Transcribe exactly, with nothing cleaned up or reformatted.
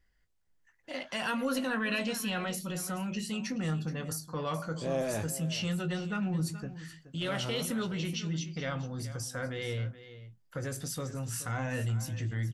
É, é- a música, na verdade, assim, é uma expressão de sentimento, né? Você coloca aquilo que você está É. sentindo dentro da música. E eu acho que esse é o meu objetivo de criar música, sabe? É fazer as pessoas dançarem, se divertirem.